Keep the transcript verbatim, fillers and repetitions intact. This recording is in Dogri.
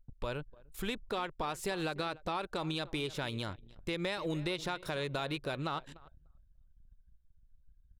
पर फ्लिपकार्ट पासेआ लगातार कमियां पेश आइयां ते में उं'दे शा खरीदारी करना